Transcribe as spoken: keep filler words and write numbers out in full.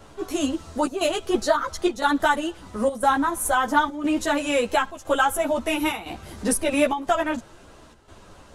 थी वो ये कि जांच की जानकारी रोजाना साझा होनी चाहिए। क्या कुछ खुलासे होते हैं जिसके लिए ममता बनर्जी